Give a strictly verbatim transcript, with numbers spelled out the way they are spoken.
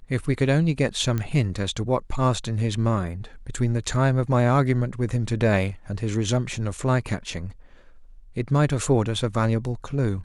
If we could only get some hint as to what passed in his mind between the time of my argument with him today and his resumption of fly-catching, it might afford us a valuable clue.